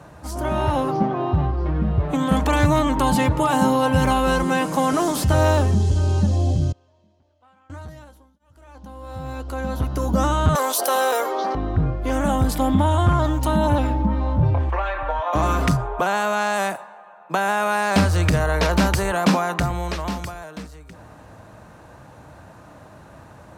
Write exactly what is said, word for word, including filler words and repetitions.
Y me pregunto si puedo volver a verme con usted. Para nadie es un secreto, bebé, que yo soy tu gangster. Y ahora es tu amante. Ay, bebé, bebé, si quieres que te tire, pues dame un nombre.